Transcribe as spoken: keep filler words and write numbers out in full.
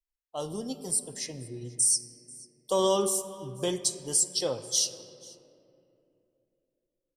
A runic inscription reads: Thorolf built this church.